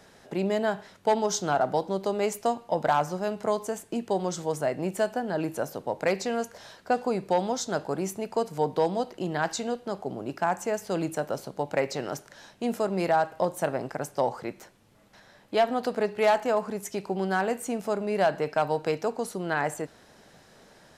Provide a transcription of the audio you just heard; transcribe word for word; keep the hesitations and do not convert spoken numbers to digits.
Примена, помош на работното место, образовен процес и помош во заедницата на лица со попреченост, како и помош на корисникот во домот и начинот на комуникација со лицата со попреченост, информираат од Црвен крст Охрид. Јавното претпријатие Охридски комуналец информира дека во петок осумнаесет